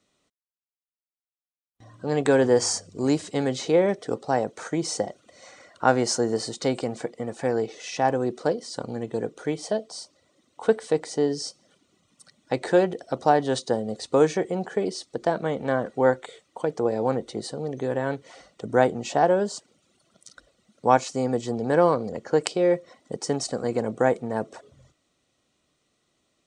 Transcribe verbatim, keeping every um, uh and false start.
I'm going to go to this leaf image here to apply a preset. Obviously this is taken for in a fairly shadowy place, so I'm going to go to Presets, Quick Fixes. I could apply just an exposure increase, but that might not work quite the way I want it to, so I'm going to go down to Brighten Shadows. Watch the image in the middle. I'm going to click here. It's instantly going to brighten up